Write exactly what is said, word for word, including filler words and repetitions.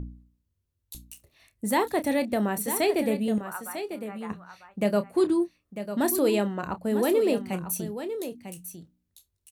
za ka tarar da masu sai da dabino masu sai da dabino daga kudu maso yamma akwai wani mai kanti